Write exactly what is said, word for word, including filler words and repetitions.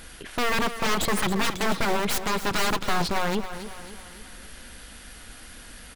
Four flashes of lit inhalers spilled out occasionally.